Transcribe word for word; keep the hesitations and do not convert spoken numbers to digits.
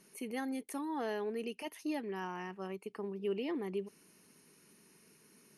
Ces derniers temps, euh, on est les quatrièmes là à avoir été cambriolés. On a des